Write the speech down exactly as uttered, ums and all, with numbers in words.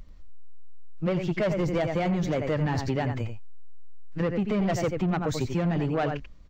Bélgica es desde hace años la eterna aspirante. Repite en la séptima posición al igual que